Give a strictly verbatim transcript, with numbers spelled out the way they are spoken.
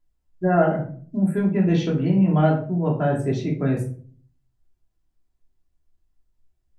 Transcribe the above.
Cara, um filme que me deixou bem animado, com vontade de assistir, conhecer.